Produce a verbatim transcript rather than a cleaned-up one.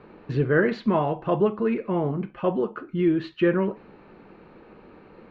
It is a very small, publicly owned, public-use general